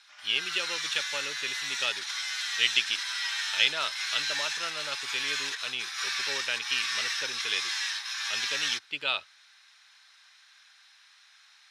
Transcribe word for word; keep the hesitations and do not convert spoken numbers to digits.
ఏమి జవాబు చెప్పాలో తెలిసింది కాదు రెడ్డికి. అయినా అంత మాత్రాన నాకు తెలియదు అని ఒప్పుకోవటానికి మనస్కరించలేదు. అందుకని యుక్తిగా